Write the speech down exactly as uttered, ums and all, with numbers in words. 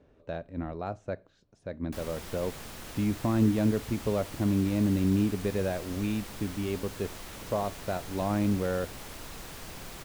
That in our last sec segment of our show, do you find younger people are coming in and they need a bit of that weed to be able to cross that line where